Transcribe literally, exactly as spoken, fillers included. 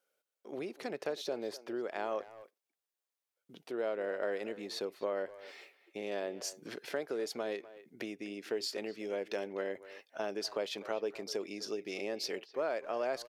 we've kind of touched on this throughout throughout our, our interview so far. And frankly, this might be the first interview I've done where uh, this question probably can so easily be answered. But I'll ask